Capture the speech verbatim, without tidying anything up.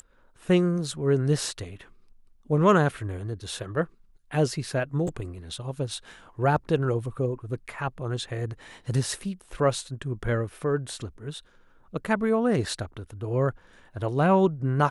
Things were in this state when one afternoon in December, as he sat moping in his office, wrapped in an overcoat with a cap on his head and his feet thrust into a pair of furred slippers, a cabriolet stopped at the door, and a loud knock